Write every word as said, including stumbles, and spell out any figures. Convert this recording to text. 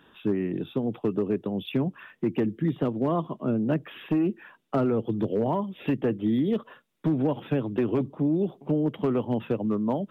ces centres de rétention et qu'elles puissent avoir un accès à leurs droits, c'est-à-dire pouvoir faire des recours contre leur enfermement